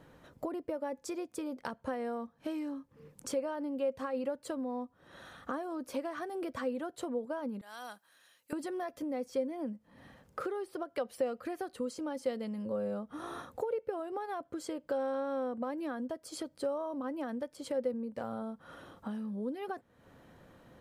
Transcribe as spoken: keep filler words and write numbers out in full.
꼬리뼈가 찌릿찌릿 아파요. 에휴, 제가 하는 게 다 이렇죠 뭐. 아유, 제가 하는 게 다 이렇죠 뭐가 아니라 요즘 같은 날씨에는 그럴 수밖에 없어요. 그래서 조심하셔야 되는 거예요. 꼬리뼈 얼마나 아프실까. 많이 안 다치셨죠? 많이 안 다치셔야 됩니다. 아유, 오늘 같은